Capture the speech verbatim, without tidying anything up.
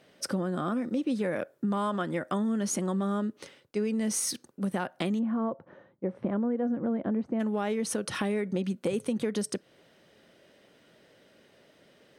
what's going on. Or maybe you're a mom on your own, a single mom, doing this without any help. Your family doesn't really understand why you're so tired. Maybe they think you're just a